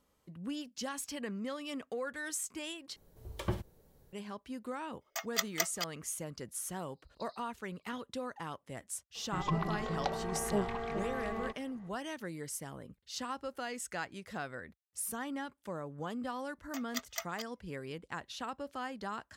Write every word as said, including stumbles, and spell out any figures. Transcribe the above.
Did we just hit a million orders stage? To help you grow. Whether you're selling scented soap or offering outdoor outfits, Shopify helps you sell. Wherever and whatever you're selling, Shopify's got you covered. Sign up for a one dollar per month trial period at shopify dot